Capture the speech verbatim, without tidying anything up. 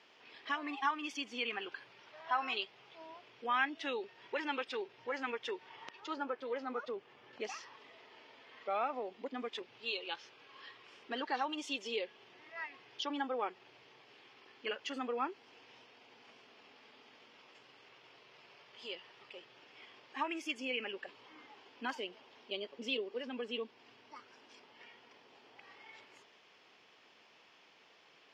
How many how many seeds here, Yamalluk? How many? One, two. What is number two? What is number two? Choose number two. What is number two? Yes. Bravo. Put number two here. Yes. Malluka, how many seeds here? Show me number one. Yalla, choose number one. Here. Okay. How many seeds here, Malluka? Nothing. Yani zero. What is number zero?